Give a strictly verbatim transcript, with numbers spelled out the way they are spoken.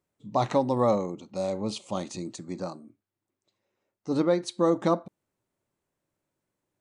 Back on the road, there was fighting to be done. The debates broke up